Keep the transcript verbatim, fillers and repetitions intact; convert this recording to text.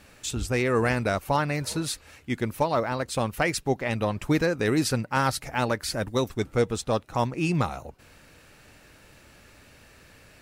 there around our finances. You can follow Alex on Facebook and on Twitter. There is an ask alex at wealth with purpose dot com email.